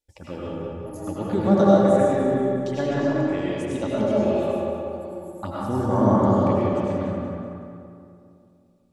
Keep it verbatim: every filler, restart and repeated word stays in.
だけど、なんか僕まだ全然嫌いじゃなくて好きだった人は、あ、そういうのあるんだっていう感じ